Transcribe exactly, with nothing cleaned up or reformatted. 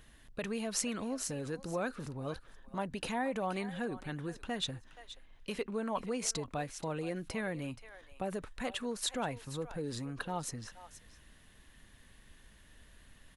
But we have seen also that the work of the world might be carried on in hope and with pleasure, if it were not wasted by folly and tyranny, by the perpetual strife of opposing classes.